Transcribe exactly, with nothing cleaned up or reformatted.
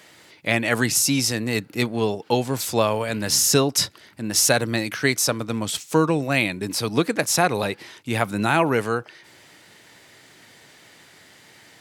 And every season, it, it will overflow, and the silt and the sediment, it creates some of the most fertile land. And so look at that satellite. You have the Nile River.